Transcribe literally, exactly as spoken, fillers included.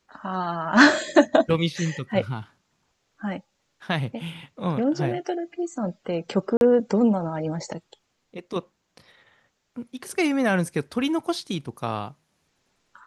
ああ。ロミシンとか。はい。はい。はい。うん、よんじゅうメートル P さんって曲どんなのありましたっけ？えっと、いくつか有名なのあるんですけど、トリノコシティとか、